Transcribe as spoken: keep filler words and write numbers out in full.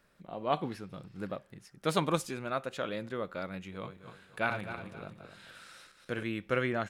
Alebo ako by som to... Debatníci. To som proste, sme natáčali Andrewa Carnegieho. Carnegie. Prvý, prvý náš